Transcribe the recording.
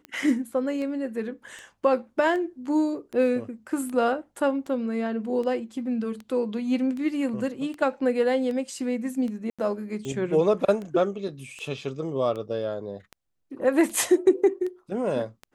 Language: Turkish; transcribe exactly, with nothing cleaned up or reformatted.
Sana yemin ederim. Bak ben bu e, Hı, kızla tam tamına yani bu olay iki bin dörtte oldu. yirmi bir hı, yıldır hı. ilk aklına gelen yemek şiveydiz miydi diye dalga geçiyorum. Ona ben ben bile düş- şaşırdım bu arada yani. Evet. Değil mi?